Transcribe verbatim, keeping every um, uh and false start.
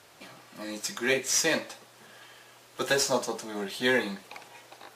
and it's a great scent. But that's not what we were hearing.